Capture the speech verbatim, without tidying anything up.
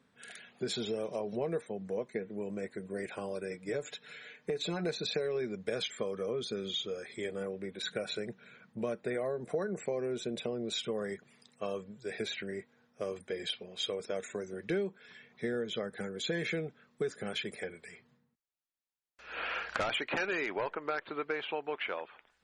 This is a, a wonderful book. It will make a great holiday gift. It's not necessarily the best photos, as uh, he and I will be discussing, but they are important photos in telling the story of the history of baseball. So without further ado, here is our conversation with Kasha Kennedy. Kasha Kennedy, welcome back to the Baseball Bookshelf.